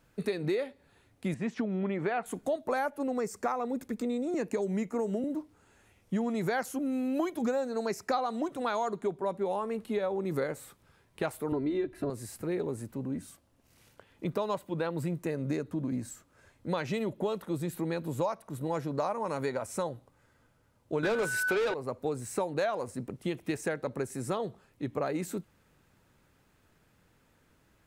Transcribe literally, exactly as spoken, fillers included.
Entender que existe um universo completo numa escala muito pequenininha, que é o micromundo, e um universo muito grande, numa escala muito maior do que o próprio homem, que é o universo, que é a astronomia, que são as estrelas e tudo isso. Então nós pudemos entender tudo isso. Imagine o quanto que os instrumentos ópticos não ajudaram a navegação. Olhando as estrelas, a posição delas, e tinha que ter certa precisão, e para isso